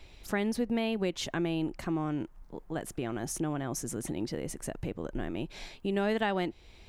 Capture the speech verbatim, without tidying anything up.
friends with me, which, I mean, come on, let's be honest, no one else is listening to this except people that know me. You know that I went